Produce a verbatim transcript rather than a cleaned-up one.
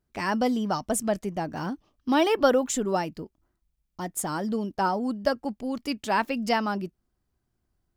ಕ್ಯಾಬಲ್ಲಿ ವಾಪಸ್ ಬರ್ತಿದ್ದಾಗ ಮಳೆ ಬರೋಕ್ ಶುರು ಆಯ್ತು. ಅದ್ ಸಾಲ್ದೂಂತ ಉದ್ದಕ್ಕೂ ಪೂರ್ತಿ ಟ್ರಾಫಿಕ್ ಜಾಮ್ ಆಗಿತ್ತು.